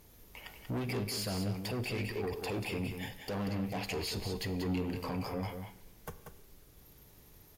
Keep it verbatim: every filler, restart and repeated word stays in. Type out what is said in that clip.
Wigod's son Tokig or Toking died in battle supporting William the Conqueror.